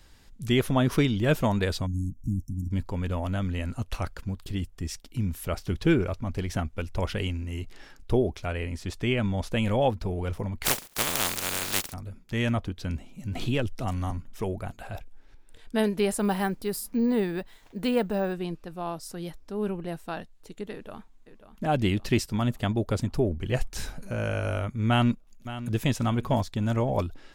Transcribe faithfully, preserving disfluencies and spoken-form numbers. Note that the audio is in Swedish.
Det får man ju skilja ifrån det som mycket om idag, nämligen attack mot kritisk infrastruktur. Att man till exempel tar sig in i tågklareringssystem och stänger av tåg eller får dem att krocka eller liknande. Det är naturligtvis en, en helt annan fråga än det här. Men det som har hänt just nu, det behöver vi inte vara så jätteoroliga för, tycker du då? Ja, det är ju trist om man inte kan boka sin tågbiljett. Men, men det finns en amerikansk general